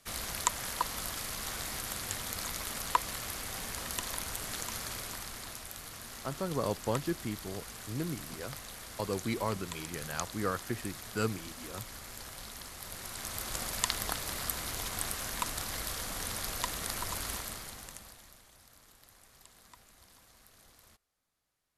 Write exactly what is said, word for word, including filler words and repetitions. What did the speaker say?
I'm talking about a bunch of people in the media, although we are the media now. We are officially the media.